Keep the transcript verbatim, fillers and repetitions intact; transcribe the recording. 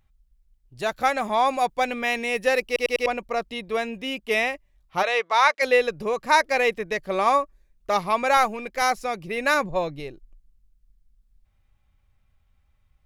जखन हम अपन मैनेजरकेँ अपन प्रतिद्वन्द्वीकेँ हरयबाक लेल धोखा करैत देखलहुँ तऽ हमरा हुनकासँ घृणा भऽ गेल।